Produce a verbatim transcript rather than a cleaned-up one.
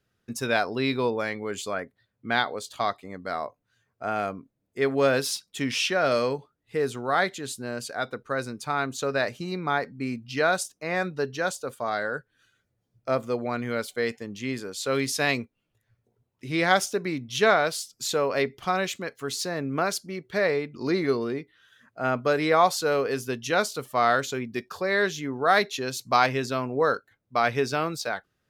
into that legal language like Matt was talking about. Um, it was to show his righteousness at the present time so that he might be just and the justifier of the one who has faith in Jesus. So he's saying he has to be just. So a punishment for sin must be paid legally, uh, but he also is the justifier. So he declares you righteous by his own work, by his own sacrifice.